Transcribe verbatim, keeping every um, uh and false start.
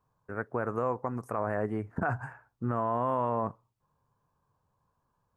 Recuerdo cuando trabajé allí. No,